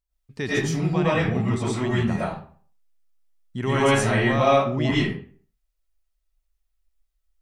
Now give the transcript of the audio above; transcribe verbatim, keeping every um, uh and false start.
때 중후반에 머물 것으로 보입니다. 일월 사일과 오일